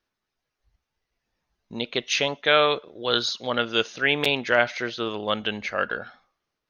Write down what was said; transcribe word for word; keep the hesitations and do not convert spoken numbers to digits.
Nikitchenko was one of the three main drafters of the London Charter.